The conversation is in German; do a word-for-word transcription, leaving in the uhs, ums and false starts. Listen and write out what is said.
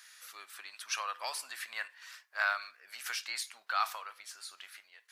für, für den Zuschauer da draußen definieren. Ähm, wie verstehst du GAFA oder wie ist es so definiert?